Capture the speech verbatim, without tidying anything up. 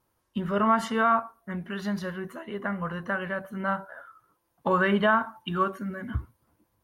Informazioa enpresen zerbitzarietan gordeta geratzen da hodeira igotzen dena.